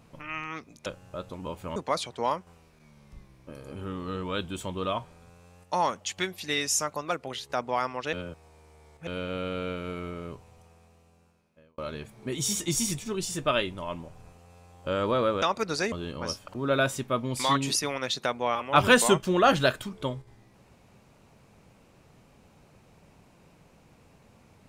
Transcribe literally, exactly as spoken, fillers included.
Mmh. Attends, bah on va faire un... Ou pas sur toi? Euh, ouais, deux cents dollars. Oh, tu peux me filer cinquante balles pour que j'étais à boire et à manger? Euh... euh... Voilà, les... Mais ici, ici c'est toujours ici, c'est pareil, normalement. Euh, ouais, ouais, ouais. T'as un peu d'oseille? Ouais. Ouh là là, c'est pas bon signe. Moi, tu sais où on achète à boire et à manger. Après, ce pont-là, je lag tout le temps.